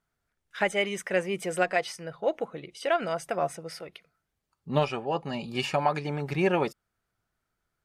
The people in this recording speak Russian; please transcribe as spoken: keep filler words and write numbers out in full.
Хотя риск развития злокачественных опухолей все равно оставался высоким. Но животные еще могли мигрировать